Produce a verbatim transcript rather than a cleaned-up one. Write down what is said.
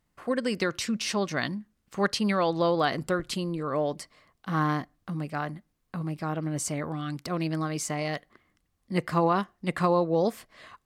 reportedly their two children, fourteen-year-old Lola and thirteen-year-old, uh, oh my God, oh my God, I'm going to say it wrong. Don't even let me say it. Nakoa, Nakoa Wolf,